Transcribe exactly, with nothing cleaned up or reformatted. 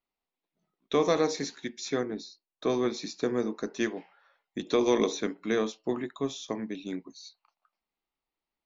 Todas las inscripciones, todo el sistema educativo y todos los empleos públicos son bilingües.